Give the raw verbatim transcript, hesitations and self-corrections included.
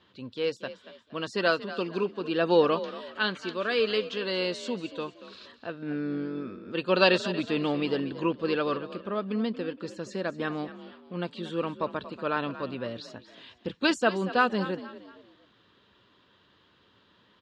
inchiesta. Buonasera a tutto il gruppo di lavoro. Anzi, vorrei leggere subito, ehm, ricordare subito i nomi del gruppo di lavoro, perché probabilmente per questa sera abbiamo una chiusura un po' particolare, un po' diversa. Per questa puntata in re-